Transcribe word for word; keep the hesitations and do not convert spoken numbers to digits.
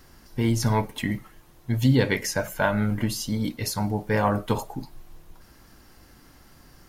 Paysan obtus, vit avec sa femme Lucie et son beau-père le torcou.